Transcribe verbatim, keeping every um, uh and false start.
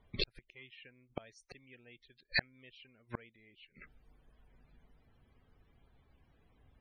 amplification by stimulated emission of radiation.